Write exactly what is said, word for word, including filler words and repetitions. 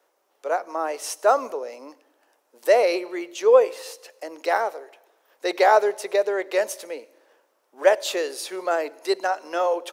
But at my stumbling, they rejoiced and gathered. They gathered together against me. Wretches whom I did not know